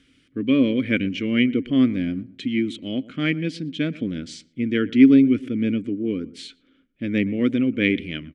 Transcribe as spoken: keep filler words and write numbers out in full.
Rabaud had enjoined upon them to use all kindness and gentleness in their dealing with the men of the woods, and they more than obeyed him.